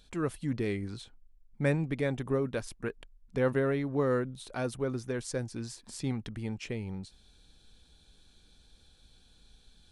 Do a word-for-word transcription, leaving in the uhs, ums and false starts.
After a few days, men began to grow desperate. Their very words, as well as their senses, seemed to be in chains.